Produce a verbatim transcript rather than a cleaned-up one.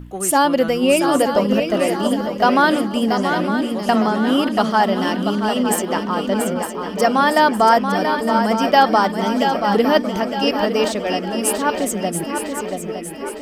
ಸಾವಿರದ ಏಳುನೂರ ತೊಂಬತ್ತರಲ್ಲಿ ಕಮಾಲುದ್ದೀನನನ್ನು ತಮ್ಮ ಮೀರ್ ಬಹಾರನಾಗಿ ನೇಮಿಸಿದ ಆತನು ಜಮಾಲಾಬಾದ್ ಮತ್ತು ಮಜಿದಾಬಾದ್ನಲ್ಲಿ ಬೃಹತ್ ಧಕ್ಕೆ ಪ್ರದೇಶಗಳನ್ನು ಸ್ಥಾಪಿಸಿದನು.